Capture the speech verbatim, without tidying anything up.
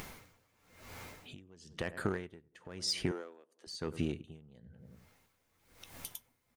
He was decorated twice Hero of the Soviet Union.